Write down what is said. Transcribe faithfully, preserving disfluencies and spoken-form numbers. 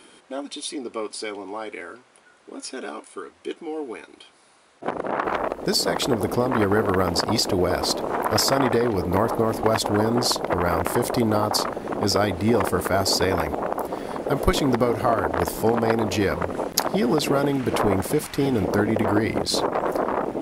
Now that you've seen the boat sail in light air, let's head out for a bit more wind. This section of the Columbia River runs east to west. A sunny day with north-northwest winds, around fifteen knots, is ideal for fast sailing. I'm pushing the boat hard with full main and jib. Heel is running between fifteen and thirty degrees.